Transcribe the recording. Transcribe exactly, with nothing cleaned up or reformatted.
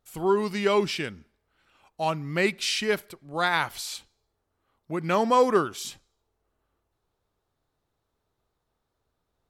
through the ocean on makeshift rafts with no motors.